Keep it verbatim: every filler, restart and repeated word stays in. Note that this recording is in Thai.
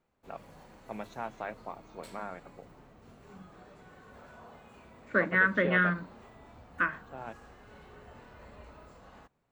แบบธรรมชาติซ้ายขวาสวยมากเลยครับผมเราก็สวยงามสวยงามจะเที่ยวแบบค่ะใช่